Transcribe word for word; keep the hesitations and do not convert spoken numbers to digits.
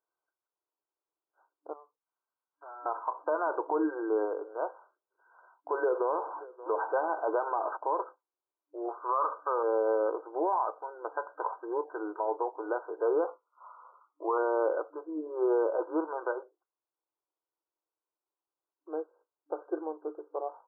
هقتنع بكل الناس، كل إدارة لوحدها أجمع أفكار، وفي ظرف أسبوع أكون مسكت خيوط الموضوع كلها في إيديا وأبتدي أدير من بعيد. ماشي، تفكير منطقي الصراحة.